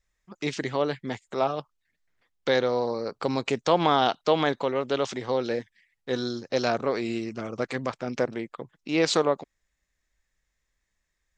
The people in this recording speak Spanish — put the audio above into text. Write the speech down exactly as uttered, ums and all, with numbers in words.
y frijoles mezclados, pero como que toma, toma el color de los frijoles, el, el arroz, y la verdad que es bastante rico. Y eso lo